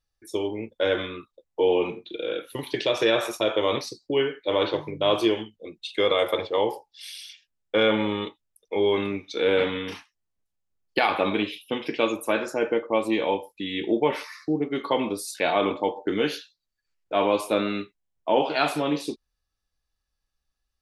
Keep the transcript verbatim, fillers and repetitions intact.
gezogen. Ähm, und äh, fünfte Klasse, erstes Halbjahr war nicht so cool. Da war ich auf dem Gymnasium und ich gehörte einfach nicht auf. Ähm, und ähm, ja, dann bin ich fünfte Klasse, zweites Halbjahr quasi auf die Oberschule gekommen. Das ist Real- und Haupt gemischt. Da war es dann auch erstmal nicht so